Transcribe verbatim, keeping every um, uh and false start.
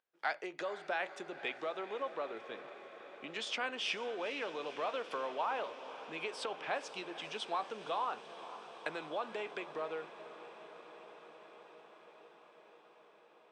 I, it goes back to the big brother, little brother thing. You're just trying to shoo away your little brother for a while. And they get so pesky that you just want them gone. And then one day, big brother